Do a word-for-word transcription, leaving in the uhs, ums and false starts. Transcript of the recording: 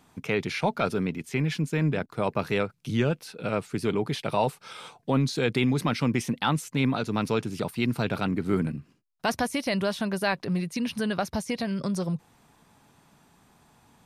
Ein Kälteschock, also im medizinischen Sinn. Der Körper reagiert äh, physiologisch darauf und äh, den muss man schon ein bisschen ernst nehmen. Also man sollte sich auf jeden Fall daran gewöhnen. Was passiert denn, du hast schon gesagt, im medizinischen Sinne, was passiert denn in unserem